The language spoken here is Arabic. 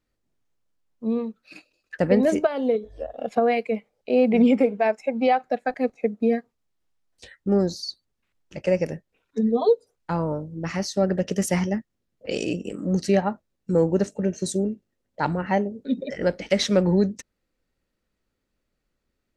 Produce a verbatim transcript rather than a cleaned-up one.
مم. طب انت. بالنسبة للفواكه، ايه دنيتك بقى؟ بتحبي ايه اكتر فاكهة بتحبيها؟ موز، ده كده كده. الموز. اه بحس وجبة كده سهلة، إيه، مطيعة، موجودة في كل الفصول، طعمها حلو، ما بتحتاجش مجهود.